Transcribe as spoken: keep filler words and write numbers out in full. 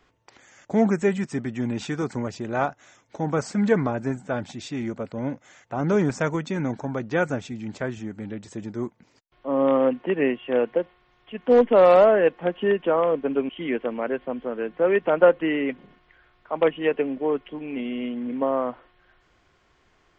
공그 제주 제비준의 시도 통과시라 공바 숨제 맞은 잠시 시 요바동 단도 유사고진은 공바 자잠시 준 차지 요변 레지세도 어 디레샤다 지도사 파치장 등등시 요사 말에 삼선에 저희 단다디 캄바시아 등고 중니 니마